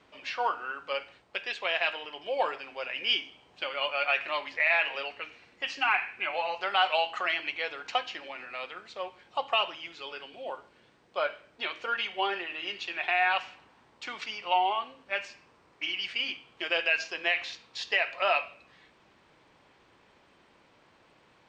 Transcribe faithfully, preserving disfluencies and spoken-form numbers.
shorter, but, but this way I have a little more than what I need. So I can always add a little, because it's not, you know, all, they're not all crammed together touching one another, so I'll probably use a little more. But, you know, thirty-one and an inch and a half, two feet long, that's eighty feet. You know, that, that's the next step up.